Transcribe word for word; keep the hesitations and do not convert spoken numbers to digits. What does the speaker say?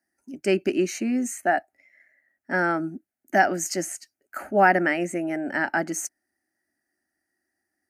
deeper issues. That um, that was just quite amazing, and uh, I just